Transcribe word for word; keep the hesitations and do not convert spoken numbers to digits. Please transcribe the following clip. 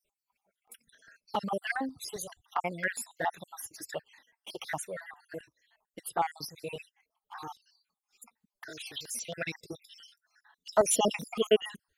A mother, she's a pioneer, so that can also just a kick-ass word who inspires me. Um, there's just so many things. Oh, so good